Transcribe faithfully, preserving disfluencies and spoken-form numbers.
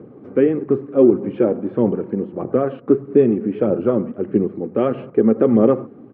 قسطين، قسط أول في شهر ديسمبر ألفين وسبعطاش، قسط ثاني في شهر جانفي ألفين وثمنطاش. كما تم رصد